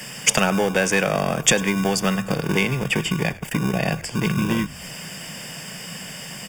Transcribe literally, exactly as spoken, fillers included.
mostanában, de ezért a Chadwick Bosemannek a Léni, vagy hogy hívják a figuráját? Léni.